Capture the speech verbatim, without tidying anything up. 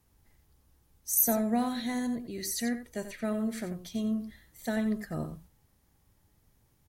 Saurohan usurped the throne from King Theinko.